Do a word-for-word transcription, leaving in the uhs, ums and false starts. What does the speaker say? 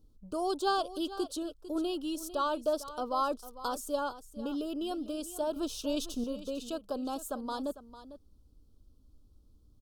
दो ज्हार इक च, उ'नें गी स्टारडस्ट अवार्ड्स आसेआ मिलेनियम दे सर्वश्रेश्ठ निर्देशक कन्नै सम्मानत